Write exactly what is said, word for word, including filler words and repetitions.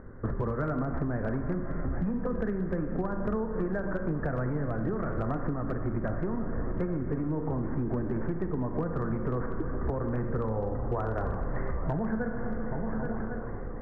Por hora la máxima de Galicia, ciento treinta y cuatro en, la, en Carballé de Valdeorras, la máxima precipitación en el Primo con cincuenta y siete coma cuatro litros por metro cuadrado. Vamos a ver, vamos a ver.